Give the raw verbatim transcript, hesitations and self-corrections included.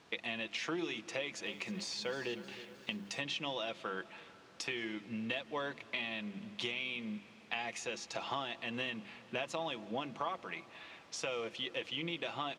And it truly takes a concerted, intentional effort to network and gain access to hunt. And then that's only one property. So if you if you need to hunt